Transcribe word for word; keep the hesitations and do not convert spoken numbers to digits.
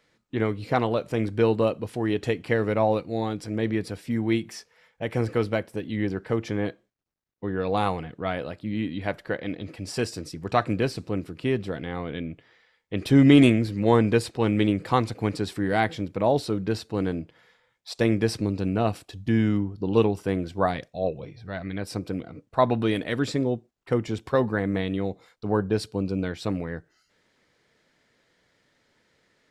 you know, you kind of let things build up before you take care of it all at once. And maybe it's a few weeks. That kind of goes back to that you're either coaching it or you're allowing it, right? Like you, you have to create and, and consistency. We're talking discipline for kids right now, and in two meanings. One, discipline meaning consequences for your actions, but also discipline and staying disciplined enough to do the little things right always, right? I mean, that's something probably in every single coach's program manual, the word discipline's in there somewhere.